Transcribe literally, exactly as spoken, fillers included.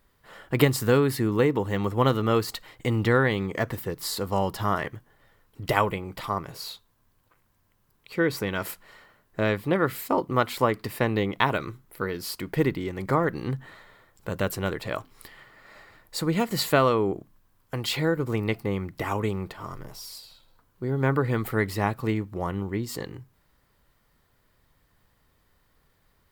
against those who label him with one of the most enduring epithets of all time, Doubting Thomas. Curiously enough, I've never felt much like defending Adam for his stupidity in the garden, but that's another tale. So we have this fellow uncharitably nicknamed Doubting Thomas. We remember him for exactly one reason.